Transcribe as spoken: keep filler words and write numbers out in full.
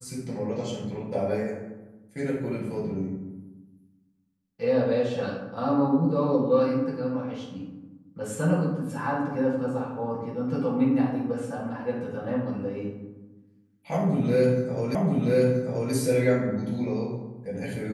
ست مرات عشان ترد عليا. فينك كل الفترة دي؟ ايه يا باشا، اه موجود. اه والله انت كمان وحشني. بس انا كنت اتسحلت كده في كذا حوار كده. انت طمني عليك، بس اهم حاجه انت تمام ولا ايه؟ الحمد لله اهو الحمد لله اهو لسه راجع من البطولة اهو. كان اخر